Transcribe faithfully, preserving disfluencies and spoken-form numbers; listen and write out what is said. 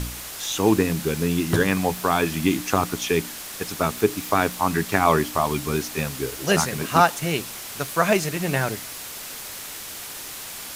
so damn good. And then you get your animal fries, you get your chocolate shake. It's about fifty-five hundred calories probably, but it's damn good. It's Listen, hot take. The fries at In-N-Out are